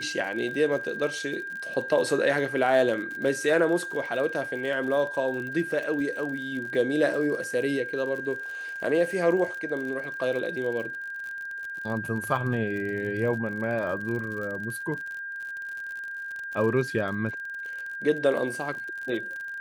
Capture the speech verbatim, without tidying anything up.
يعني دي ما تقدرش تحطها قصاد اي حاجه في العالم. بس انا موسكو حلاوتها في ان هي عملاقه ونظيفه قوي قوي وجميله قوي واثريه كده برضو، يعني هي فيها روح كده من روح القاهره القديمه برضو. تنصحني يوما ما ازور موسكو او روسيا عامه؟ جدا انصحك في الصيف.